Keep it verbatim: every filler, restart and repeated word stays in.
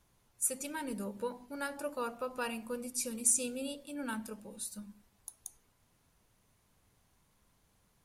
Settimane dopo, un altro corpo appare in condizioni simili in un altro posto.